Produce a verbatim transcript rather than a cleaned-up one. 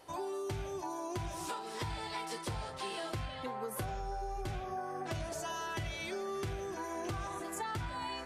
Ooh, from L A to Tokyo, it was all inside you.